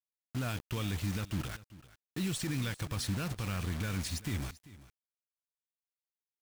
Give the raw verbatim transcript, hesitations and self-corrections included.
la actual legislatura. Ellos tienen la capacidad para arreglar el sistema.